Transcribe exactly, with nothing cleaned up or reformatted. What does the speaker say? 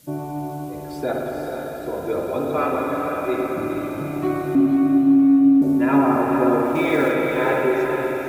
accepts. So I'll do it one time like that. Now I'll go here and add this